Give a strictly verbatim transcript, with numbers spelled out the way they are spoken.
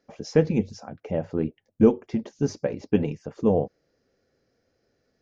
After setting it aside carefully, looked into the space beneath the floor.